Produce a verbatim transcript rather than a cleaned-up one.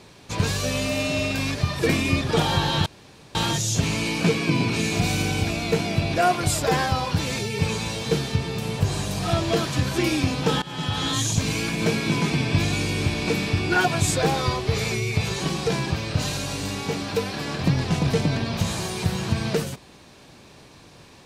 Never sound me. I want to feed my sheep. Never sound me.